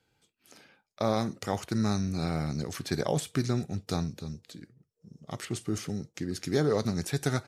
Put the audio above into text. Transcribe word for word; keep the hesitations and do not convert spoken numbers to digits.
äh, brauchte man äh, eine offizielle Ausbildung und dann, dann die Abschlussprüfung, gewiss Gewerbeordnung et cetera.